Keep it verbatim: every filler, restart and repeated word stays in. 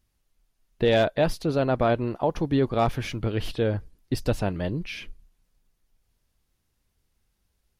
Der erste seiner beiden autobiografischen Berichte "Ist das ein Mensch?